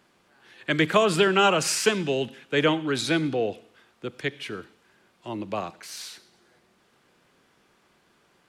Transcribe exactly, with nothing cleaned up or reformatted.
And because they're not assembled, they don't resemble the picture on the box.